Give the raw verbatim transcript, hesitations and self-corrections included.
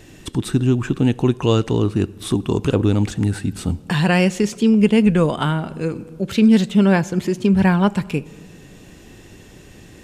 Pocit, že už je to několik let, ale jsou to opravdu jenom tři měsíce. Hraje si s tím kde kdo a upřímně řečeno, já jsem si s tím hrála taky.